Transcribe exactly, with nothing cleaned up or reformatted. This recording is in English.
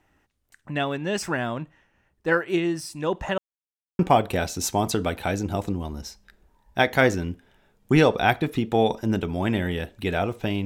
Now, in this round, there is no penalty. This podcast is sponsored by Kaizen Health and Wellness. At Kaizen, we help active people in the Des Moines area get out of pain